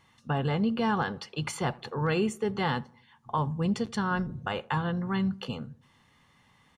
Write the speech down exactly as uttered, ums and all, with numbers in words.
by Lenny Gallant, except Raise the Dead of Wintertime by Alan Rankin.